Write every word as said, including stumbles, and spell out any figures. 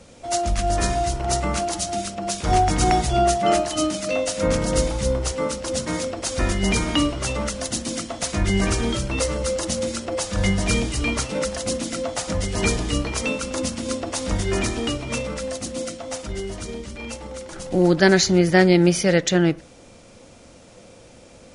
U današnjem izdanju emisije Rečeno i